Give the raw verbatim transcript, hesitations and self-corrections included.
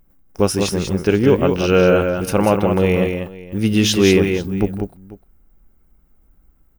класичним інтерв'ю, адже від формату ми відійшли